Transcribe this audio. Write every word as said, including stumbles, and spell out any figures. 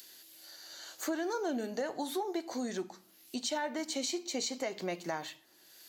Fırının önünde uzun bir kuyruk, içeride çeşit çeşit ekmekler.